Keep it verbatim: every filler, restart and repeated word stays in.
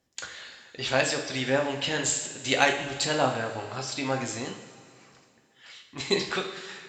Ich weiß nicht, ob du die Werbung kennst, die alten Nutella-Werbung. Hast du die mal gesehen? Guck,